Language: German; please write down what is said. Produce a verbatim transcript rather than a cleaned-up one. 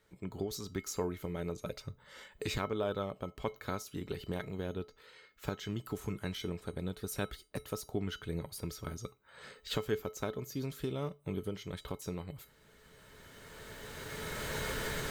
ein großes Big Sorry von meiner Seite. Ich habe leider beim Podcast, wie ihr gleich merken werdet, falsche Mikrofoneinstellungen verwendet, weshalb ich etwas komisch klinge ausnahmsweise. Ich hoffe, ihr verzeiht uns diesen Fehler und wir wünschen euch trotzdem nochmal